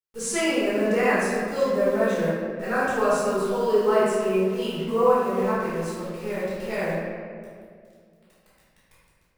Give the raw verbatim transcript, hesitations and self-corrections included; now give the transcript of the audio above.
The singing and the dance fulfilled their measure, and unto us those holy lights gave heed, growing in happiness from care to care.